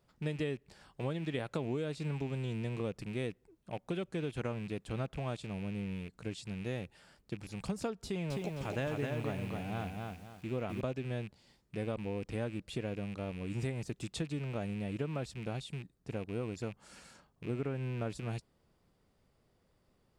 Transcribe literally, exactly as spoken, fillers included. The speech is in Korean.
근데 이제 어머님들이 약간 오해하시는 부분이 있는 것 같은 게 엊그저께도 저랑 이제 전화 통화하신 어머님이 그러시는데 이제 무슨 컨설팅을 꼭 받아야 되는 거 아니냐, 이걸 안 받으면 내가 뭐 대학 입시라든가 뭐 인생에서 뒤처지는 거 아니냐 이런 말씀도 하시더라고요. 그래서 왜 그런 말씀을 하시